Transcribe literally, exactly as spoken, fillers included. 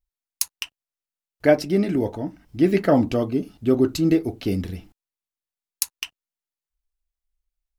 Gachgi niluoko, gidhi kawo mtogi, jogo tinde okendre.